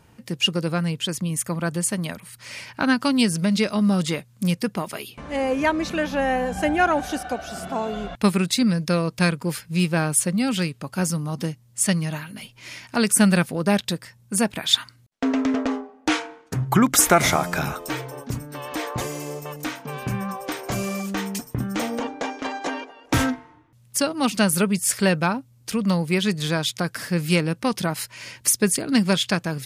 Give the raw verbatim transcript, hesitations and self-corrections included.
przygotowanej przez Miejską Radę Seniorów. A na koniec będzie o modzie nietypowej. Ja myślę, że seniorom wszystko przystoi. Powrócimy do targów Viva Seniorzy i pokazu mody senioralnej. Aleksandra Włodarczyk, zapraszam. Klub Starszaka. Co można zrobić z chleba? Trudno uwierzyć, że aż tak wiele potraw. W specjalnych warsztatach w